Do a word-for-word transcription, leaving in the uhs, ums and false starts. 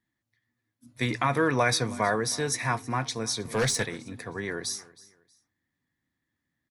The other lesser viruses have much less diversity in carriers.